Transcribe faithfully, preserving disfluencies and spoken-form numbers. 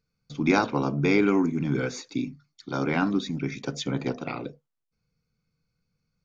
Ha studiato alla Baylor University, laureandosi in recitazione teatrale.